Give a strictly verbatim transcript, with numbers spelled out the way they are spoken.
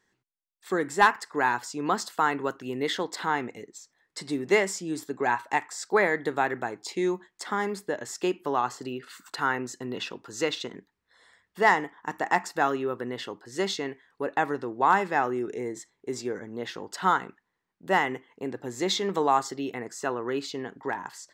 For exact graphs, you must find what the initial time is. To do this, use the graph x squared divided by two times the escape velocity times initial position. Then, at the x value of initial position, whatever the y value is, is your initial time. Then, in the position, velocity, and acceleration graphs,